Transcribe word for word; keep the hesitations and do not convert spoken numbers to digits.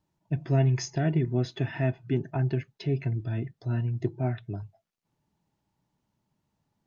A planning study was to have been undertaken by Planning Department.